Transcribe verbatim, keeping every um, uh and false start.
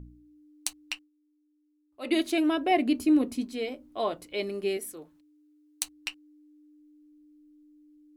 Odiochieng' maber gi timo tije ot en ngeso.